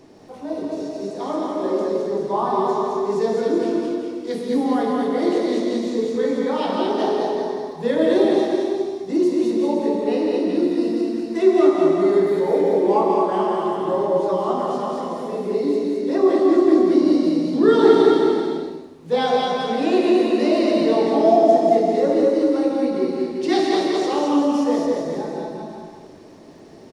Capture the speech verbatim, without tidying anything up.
It's out of place if your bias is evolution. If you are a creationist, you praise God. Look at that. There it is. These people can make and do things. They weren't a weird folk who walked around with robes on or something. They were human beings, brilliant, that created and made their homes and did everything like we did. Just like Solomon said.